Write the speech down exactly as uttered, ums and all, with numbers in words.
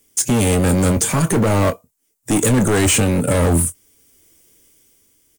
scheme, and then talk about the integration of